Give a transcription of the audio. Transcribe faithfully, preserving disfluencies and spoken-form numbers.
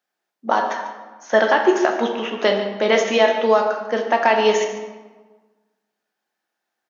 Bat, zergatik zapuztu zuten berezi hartuak gertakari ezi?